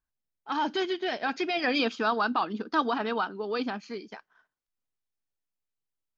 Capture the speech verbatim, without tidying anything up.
啊，对对对，然后这边人也喜欢玩保龄球，但我还没玩过，我也想试一下。